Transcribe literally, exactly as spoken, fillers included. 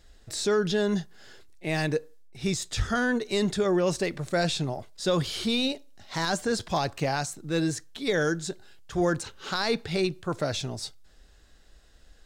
surgeon, and he's turned into a real estate professional. So he has this podcast that is geared towards high-paid professionals.